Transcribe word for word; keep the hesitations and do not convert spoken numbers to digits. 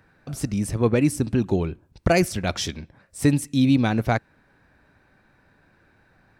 Subsidies have a very simple goal: price reduction. Since E V manufacturers